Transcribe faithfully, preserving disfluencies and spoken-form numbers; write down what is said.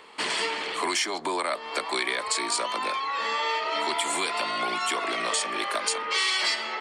Хрущев был рад такой реакции Запада. Хоть в этом мы утерли нос американцам.